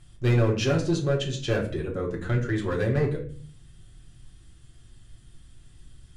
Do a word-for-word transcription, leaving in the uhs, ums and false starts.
They know just as much as Jeff did about the countries where they make it.